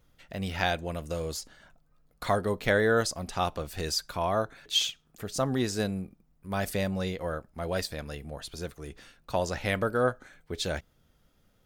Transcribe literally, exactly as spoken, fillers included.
and he had one of those cargo carriers on top of his car, which for some reason my family, or my wife's family more specifically, calls a hamburger, which uh,